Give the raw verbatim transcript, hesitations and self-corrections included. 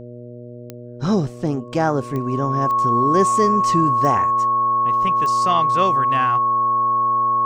Oh, thank Gallifrey we don't have to listen to that. I think the song's over now.